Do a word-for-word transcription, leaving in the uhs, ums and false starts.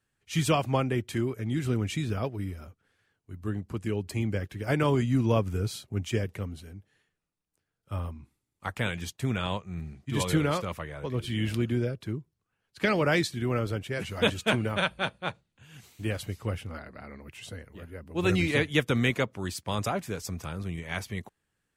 She's off Monday, too, and usually when she's out, we uh, we bring put the old team back together. I know you love this when Chad comes in. Um, I kind of just tune out and you do just all tune the out? stuff I got to well, do. Well, don't you usually do that, too? It's kind of what I used to do when I was on Chad's show. I just tune out. You ask me a question, I, I don't know what you're saying. Yeah. Yeah, but well, then you you have to make up a response. I do that sometimes when you ask me a question.